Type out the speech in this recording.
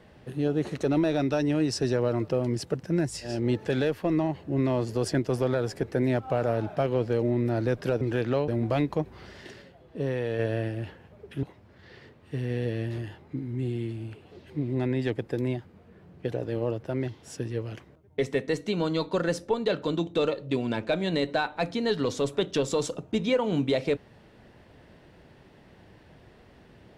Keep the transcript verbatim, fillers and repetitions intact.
Yo dije que no me hagan daño y se llevaron todas mis pertenencias. Eh, mi teléfono, unos doscientos dólares que tenía para el pago de una letra de un reloj de un banco. Eh, eh, mi, un anillo que tenía, que era de oro también, se llevaron. Este testimonio corresponde al conductor de una camioneta a quienes los sospechosos pidieron un viaje